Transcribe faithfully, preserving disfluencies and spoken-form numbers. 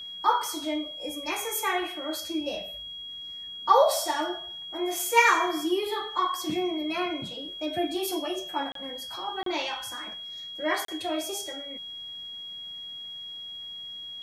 Oxygen is necessary for us to live. Also, when the cells use up oxygen and energy, they produce a waste product known as carbon dioxide. The respiratory system